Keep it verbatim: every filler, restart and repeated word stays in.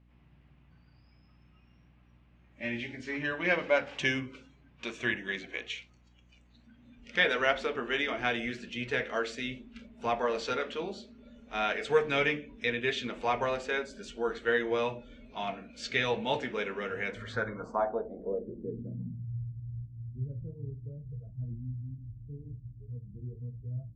And as you can see here, we have about two to three degrees of pitch. Okay, that wraps up our video on how to use the G-Tech R C fly barless setup tools. Uh, it's worth noting, in addition to fly barless heads, this works very well on scale multi-bladed rotor heads for setting the cyclic and collective pitch. We have several requests about how to use these tools. We hope the video helps you out.